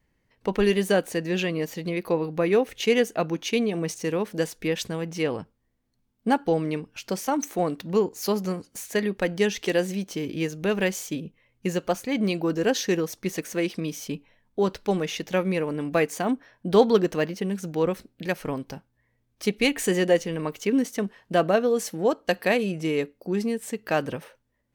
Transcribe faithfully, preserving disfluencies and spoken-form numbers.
Популяризация движения средневековых боев через обучение мастеров доспешного дела. Напомним, что сам фонд был создан с целью поддержки развития И Эс Бэ в России и за последние годы расширил список своих миссий от помощи травмированным бойцам до благотворительных сборов для фронта. Теперь к созидательным активностям добавилась вот такая идея кузницы кадров.